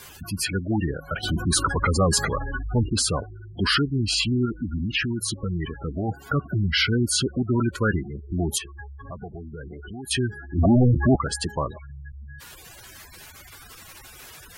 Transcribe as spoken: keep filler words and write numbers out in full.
Святителя Гурия, архиепископа Казанского, он писал: «Душевные силы увеличиваются по мере того, как уменьшается удовлетворение плоти. Об обладании плоти думал Лука Степанов».